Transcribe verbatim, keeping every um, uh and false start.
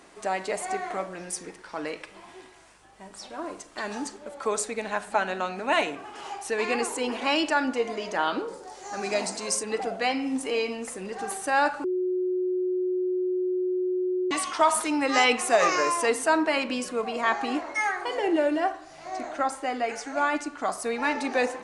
digestive problems with colic. That's right. And, of course, we're going to have fun along the way. So we're going to sing Hey Dum Diddly Dum, and we're going to do some little bends in, some little circles. Just crossing the legs over. So some babies will be happy, hello Lola, to cross their legs right across. So we won't do both